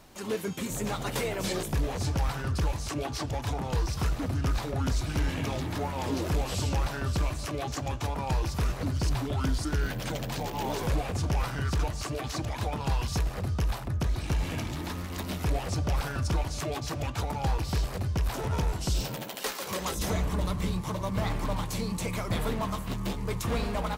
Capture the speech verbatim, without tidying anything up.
To live in peace and not like animals. Bloods in my hands, got slugs in my gunners. You'll be notorious, he ain't no runners. Bloods in my hands, got slugs in my gunners. These warriors, they ain't no gunners. Bloods in my hands, got slugs in my gunners. Bloods in my hands, got slugs in my gunners. Gunners. Put on my strap, put on the beam, put on the map, put on my team. Take out every motherfucker between. Now when I